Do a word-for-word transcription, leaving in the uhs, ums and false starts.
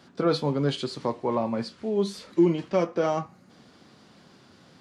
Trebuie să mă gândesc ce să fac cu ăla, am mai spus. Unitatea